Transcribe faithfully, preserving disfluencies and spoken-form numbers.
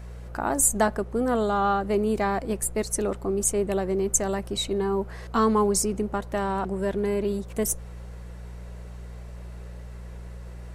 caz, dacă până la venirea experților Comisiei de la Veneția la Chișinău am auzit din partea guvernării despre